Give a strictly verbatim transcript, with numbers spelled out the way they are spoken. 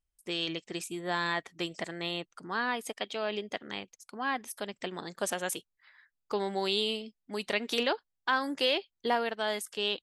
de electricidad, de internet, como, ay, se cayó el internet, es como, ah, desconecta el modem, cosas así, como muy, muy tranquilo, aunque la verdad es que